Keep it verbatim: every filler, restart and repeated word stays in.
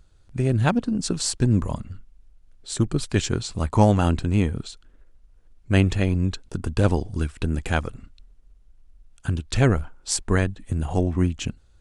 The inhabitants of Spinbronn, superstitious like all mountaineers, maintained that the devil lived in the cavern, and a terror spread in the whole region.